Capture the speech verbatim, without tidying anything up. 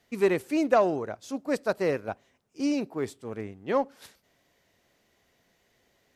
vivere fin da ora su questa terra, in questo regno,